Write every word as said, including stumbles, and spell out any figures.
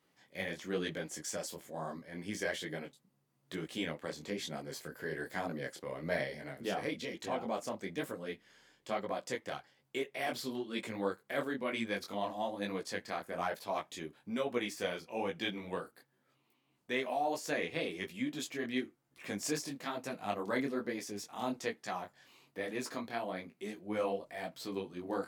and it's really been successful for him. And he's actually going to do a keynote presentation on this for Creator Economy Expo in May. And I would yeah. say, hey, Jay, talk yeah. about something differently. Talk about TikTok. It absolutely can work. Everybody that's gone all in with TikTok that I've talked to, nobody says, oh, it didn't work. They all say, hey, if you distribute consistent content on a regular basis on TikTok that is compelling, it will absolutely work.